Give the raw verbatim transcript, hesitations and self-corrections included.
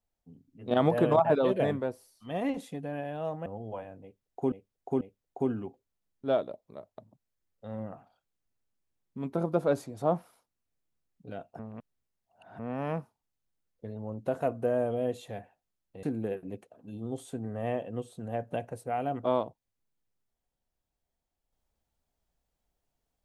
يعني ده ممكن واحد او اتنين نادرا. بس. ماشي ده. اه ماشي. هو يعني كل كل كله. لا لا لا. آه. المنتخب ده في اسيا صح؟ لا. مم. المنتخب ده يا باشا ال- ال- النص النهائي نص النهائي بتاع كأس العالم. اه.